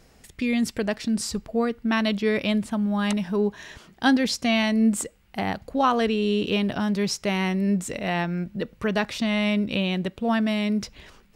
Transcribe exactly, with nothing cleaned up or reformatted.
experienced production support manager and someone who understands uh, quality and understands um, the production and deployment